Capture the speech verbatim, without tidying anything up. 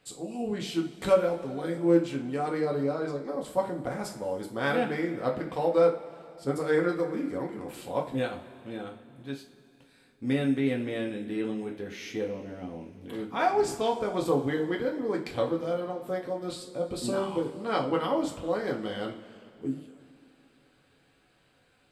So, oh, we should cut out the language and yada, yada, yada. He's like, no, it's fucking basketball. He's mad yeah. at me. I've been called that since I entered the league. I don't give a fuck. Yeah, yeah. Just men being men and dealing with their shit on their own. Dude. I always thought that was a weird... We didn't really cover that, I don't think, on this episode. No. But no, when I was playing, man... We,